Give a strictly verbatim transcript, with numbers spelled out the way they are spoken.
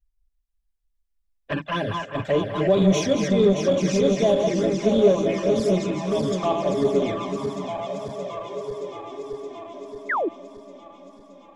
An addis, okay? And what you should do, what you should get is a video that will sit on top of your video.